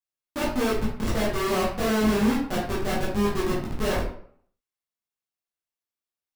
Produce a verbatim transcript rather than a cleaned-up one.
What makes the study of ceremony, but the